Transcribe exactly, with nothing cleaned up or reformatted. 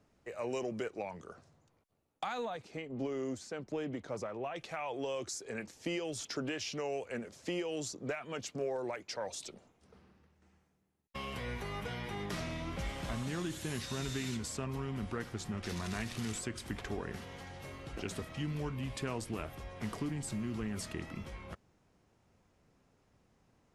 a little bit longer. I like Haint Blue simply because I like how it looks, and it feels traditional, and it feels that much more like Charleston. I'm nearly finished renovating the sunroom and breakfast nook in my nineteen oh six Victoria. Just a few more details left, including some new landscaping.